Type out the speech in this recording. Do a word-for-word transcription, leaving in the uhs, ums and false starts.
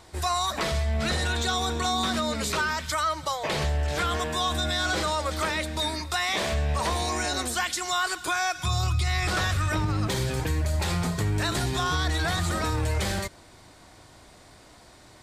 Little Joe and blowing on the slide trombone. The drummer boy from Illinois with crash boom bang. The whole rhythm section was a purple gang. Let's rock, everybody, let's rock.